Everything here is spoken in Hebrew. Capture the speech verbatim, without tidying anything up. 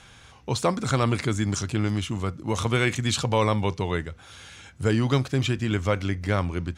או סתם בתחנה מרכזית מחכים למישהו, והוא החבר היחידי שלך בעולם באותו רגע. והיו גם קטעים שהייתי לבד לגמרי,